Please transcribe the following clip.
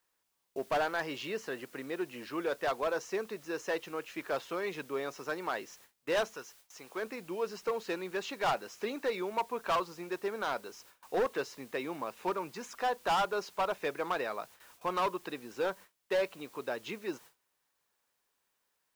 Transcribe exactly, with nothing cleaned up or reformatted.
O Paraná registra, de primeiro de julho até agora, cento e dezessete notificações de doenças animais. Destas, cinquenta e duas estão sendo investigadas, trinta e uma por causas indeterminadas. Outras trinta e uma foram descartadas para a febre amarela. Ronaldo Trevisan, técnico da divisão